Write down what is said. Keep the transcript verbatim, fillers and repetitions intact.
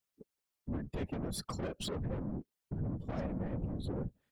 ridiculous clips of him playing, man. He's a